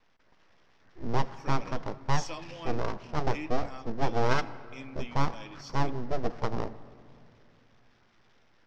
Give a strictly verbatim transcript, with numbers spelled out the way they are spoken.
someone did not live in the United States.